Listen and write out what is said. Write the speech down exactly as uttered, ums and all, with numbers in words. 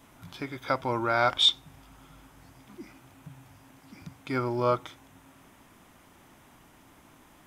Take a couple of wraps, give a look.